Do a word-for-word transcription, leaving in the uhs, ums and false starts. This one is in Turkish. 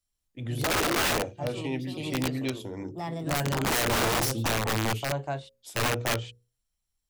E, güzel. Her, Her şeyini, şeyini, şeyini biliyorsun. Yani. Nerede nerede Sana karşı. Sana karşı.